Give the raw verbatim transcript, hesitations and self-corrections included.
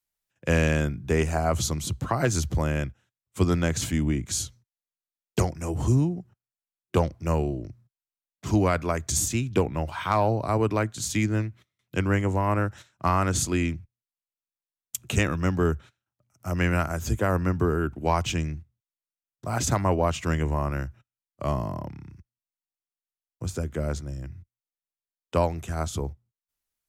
and they have some surprises planned for the next few weeks. Don't know who, don't know who I'd like to see, don't know how I would like to see them in Ring of Honor. Honestly, can't remember. I mean, I think I remember watching, last time I watched Ring of Honor, um, what's that guy's name? Dalton Castle.